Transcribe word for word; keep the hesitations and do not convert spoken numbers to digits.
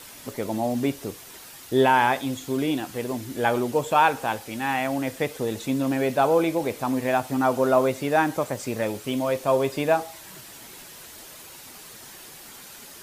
porque como hemos visto, la insulina, perdón, la glucosa alta al final es un efecto del síndrome metabólico que está muy relacionado con la obesidad. Entonces, si reducimos esta obesidad,